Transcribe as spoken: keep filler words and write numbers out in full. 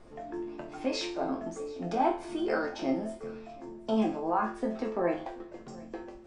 fish bones, dead sea urchins, and lots of debris.